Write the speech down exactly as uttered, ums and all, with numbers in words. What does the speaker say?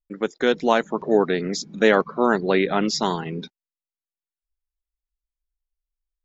And with good live recordings, they are currently unsigned.